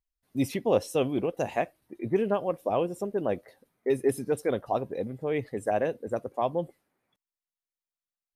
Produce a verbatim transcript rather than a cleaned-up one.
These people are so rude. What the heck? Did it not want flowers or something? Like, is, is it just gonna clog up the inventory? Is that it? Is that the problem?